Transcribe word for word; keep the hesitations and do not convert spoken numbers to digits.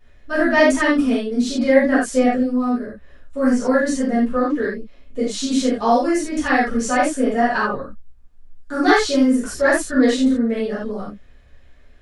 But her bedtime came, and she dared not stay up any longer, for his orders had been peremptory, that she should always retire precisely at that hour, unless she had his express permission to remain up long.